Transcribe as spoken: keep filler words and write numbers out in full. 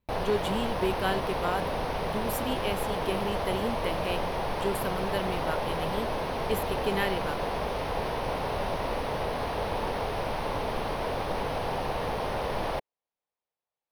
جو جھیل بیکال کے بعد دوسری ایسی گہری ترین تہہ ہے جو سمندر میں واقع نہیں، اس کے کنارے واقع